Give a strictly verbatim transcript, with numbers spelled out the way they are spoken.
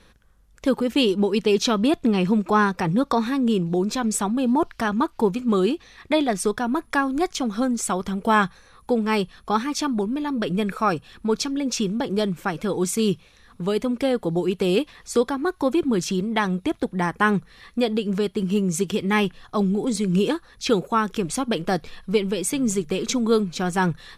Thưa quý vị, Bộ Y tế cho biết ngày hôm qua cả nước có hai nghìn bốn trăm sáu mươi mốt ca mắc Covid mới. Đây là số ca mắc cao nhất trong hơn sáu tháng qua. Cùng ngày, có hai trăm bốn mươi lăm bệnh nhân khỏi, một trăm lẻ chín bệnh nhân phải thở oxy. Với thống kê của Bộ Y tế, số ca mắc covid mười chín đang tiếp tục đà tăng. Nhận định về tình hình dịch hiện nay, ông Ngũ Duy Nghĩa, trưởng khoa kiểm soát bệnh tật, Viện Vệ sinh Dịch tễ Trung ương cho rằng